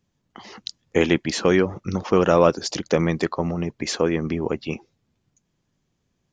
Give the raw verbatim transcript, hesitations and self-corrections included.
El episodio no fue grabado estrictamente como un episodio en vivo allí.